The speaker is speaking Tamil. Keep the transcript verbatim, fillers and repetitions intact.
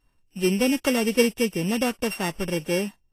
விந்தணுக்கள் அதிகரிக்க என்ன டாக்டர் சாப்பிடுறது?